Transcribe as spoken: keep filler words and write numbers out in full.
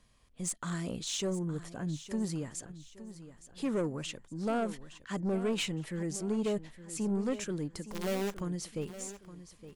His eyes shone with enthusiasm. Hero worship, love, admiration for his leader seemed literally to glow upon his face.